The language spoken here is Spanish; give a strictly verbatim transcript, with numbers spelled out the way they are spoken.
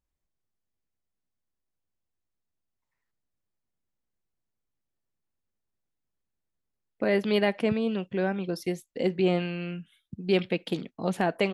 Pues mira que mi núcleo de amigos sí es, es bien, bien pequeño. O sea, tengo